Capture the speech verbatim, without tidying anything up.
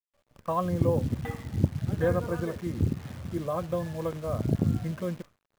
కాలనీలో పేద ప్రజలకి ఈ లాక్డౌన్ మూలంగా ఇంట్లో